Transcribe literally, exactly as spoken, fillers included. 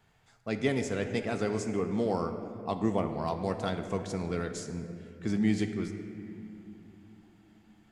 Like Danny said, I think as I listen to it more, I'll groove on it more. I'll have more time to focus on the lyrics, and because the music was